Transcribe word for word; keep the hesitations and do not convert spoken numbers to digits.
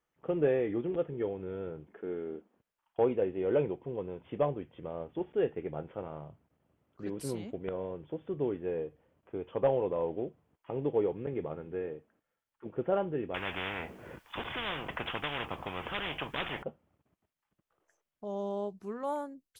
그런데 요즘 같은 경우는 그 거의 다 이제 열량이 높은 거는 지방도 있지만 소스에 되게 많잖아. 근데 요즘은 그치? 보면 소스도 이제 그 저당으로 나오고 당도 거의 없는 게 많은데 그럼 그 사람들이 만약에 소스는 그 저당으로 바꾸면 살이 좀 빠질까? 어, 물론